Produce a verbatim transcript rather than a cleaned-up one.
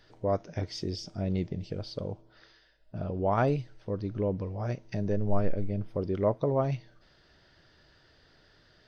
what axis I need in here. So uh, y for the global y, and then y again for the local y.